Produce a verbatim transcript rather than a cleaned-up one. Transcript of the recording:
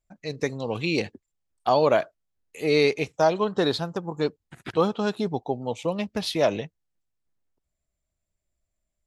en tecnología. Ahora, eh, está algo interesante porque todos estos equipos, como son especiales,